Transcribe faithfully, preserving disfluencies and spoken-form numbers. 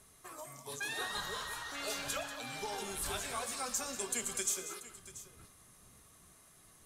어, 진짜? 이거 아직 아직 안 찾는데 어떻게 그때 취해?